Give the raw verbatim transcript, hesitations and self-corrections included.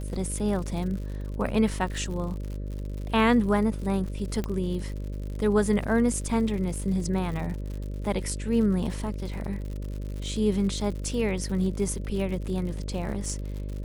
that assailed him were ineffectual, and when at length he took leave, there was an earnest tenderness in his manner that extremely affected her. She even shed tears when he disappeared at the end of the terrace,